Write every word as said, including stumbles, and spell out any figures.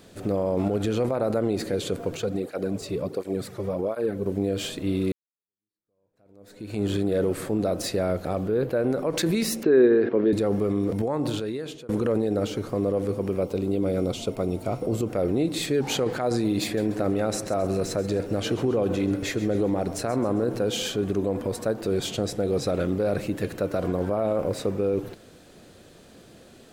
No, Młodzieżowa Rada Miejska jeszcze w poprzedniej kadencji o to wnioskowała, jak również i tarnowskich inżynierów w fundacjach, aby ten oczywisty, powiedziałbym, błąd, że jeszcze w gronie naszych honorowych obywateli nie ma Jana Szczepanika, uzupełnić. Przy okazji święta miasta, w zasadzie naszych urodzin, siódmego marca, mamy też drugą postać, to jest Szczęsnego Zaręby, architekta Tarnowa, osobę,